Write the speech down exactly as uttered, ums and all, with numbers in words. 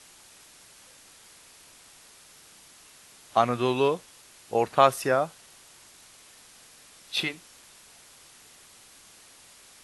Anadolu, Orta Asya, Çin,